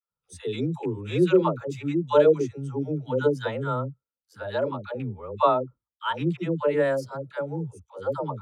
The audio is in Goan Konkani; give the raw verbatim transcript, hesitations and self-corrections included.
सेलिंग करूनय जर म्हाका जिवीत बरे भशेन जगूंक मदत जायना, जाल्यार म्हाका निवळपाक आनीक कितें पर्याय आसात काय म्हूण हुस्को जाता म्हाका.